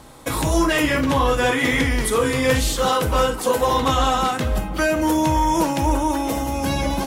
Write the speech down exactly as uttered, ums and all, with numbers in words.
خونه مادری توی عشق اول تو با من بمون.